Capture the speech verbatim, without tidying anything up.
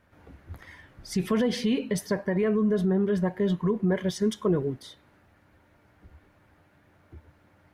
Si fos així, es tractaria d'un dels membres d'aquest grup més recents coneguts.